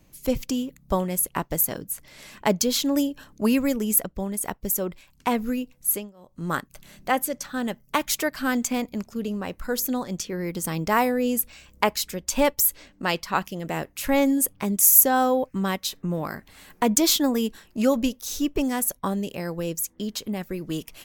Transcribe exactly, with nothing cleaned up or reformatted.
fifty bonus episodes. Additionally, we release a bonus episode every single month. That's a ton of extra content, including my personal interior design diaries, extra tips, my talking about trends, and so much more. Additionally, you'll be keeping us on the airwaves each and every week